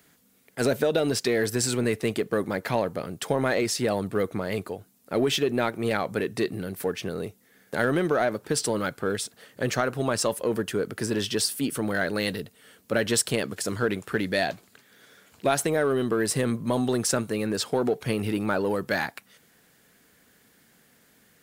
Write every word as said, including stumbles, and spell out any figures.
As I fell down the stairs, this is when they think it broke my collarbone, tore my A C L, and broke my ankle. I wish it had knocked me out, but it didn't, unfortunately. I remember I have a pistol in my purse and try to pull myself over to it because it is just feet from where I landed, but I just can't because I'm hurting pretty bad. Last thing I remember is him mumbling something and this horrible pain hitting my lower back.